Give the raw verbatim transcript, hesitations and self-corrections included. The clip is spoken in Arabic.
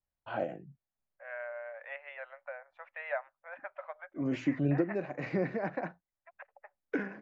يعني. آه ايه هي اللي انت شفت ايه يا عم؟ انت خضتني. مش من ضمن الح...